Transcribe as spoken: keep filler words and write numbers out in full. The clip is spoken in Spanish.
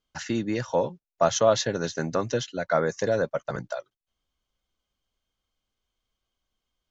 Ací Viejo pasó a ser desde entonces la cabecera departamental.